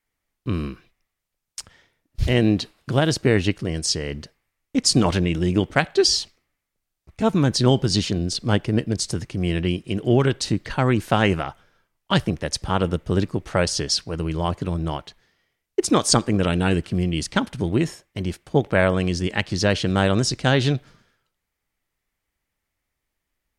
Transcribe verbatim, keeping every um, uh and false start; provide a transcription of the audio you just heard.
Hmm. And Gladys Berejiklian said, "It's not an illegal practice. Governments in all positions make commitments to the community in order to curry favour. I think that's part of the political process, whether we like it or not. It's not something that I know the community is comfortable with, and if pork barrelling is the accusation made on this occasion,